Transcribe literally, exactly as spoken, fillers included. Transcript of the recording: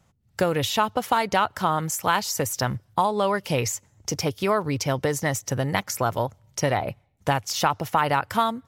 Go to shopify.com slash system, all lowercase, to take your retail business to the next level today. That's shopify.com